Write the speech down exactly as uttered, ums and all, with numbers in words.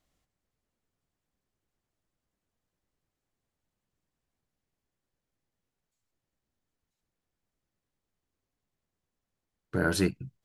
Pero sí.